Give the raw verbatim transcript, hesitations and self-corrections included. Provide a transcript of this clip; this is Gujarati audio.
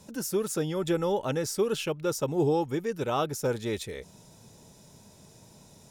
વિવિધ સૂર સંયોજનો અને સૂર શબ્દસમૂહો વિવિધ રાગ સર્જે છે.